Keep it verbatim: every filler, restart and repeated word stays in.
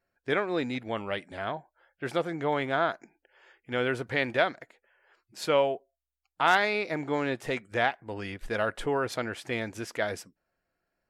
They don't really need one right now. There's nothing going on. You know, there's a pandemic. So I am going to take that belief that Arturas understands this guy's